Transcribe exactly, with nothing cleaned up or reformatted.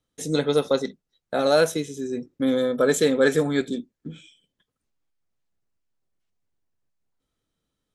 haciendo las cosas fáciles. La verdad, sí, sí, sí, sí. Me, me parece, me parece muy útil.